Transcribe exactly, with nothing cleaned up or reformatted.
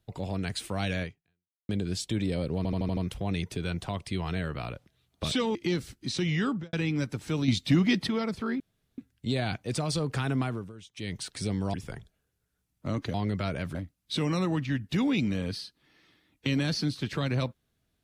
alcohol next Friday into the studio at one twenty to then talk to you on air about it. But, so if so, you're betting that the Phillies do get two out of three? Yeah, it's also kind of my reverse jinx because I'm wrong everything. Okay, wrong about everything. So in other words, you're doing this in essence to try to help